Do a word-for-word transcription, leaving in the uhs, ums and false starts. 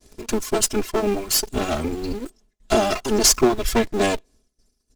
to first and foremost um, uh, underscore the fact that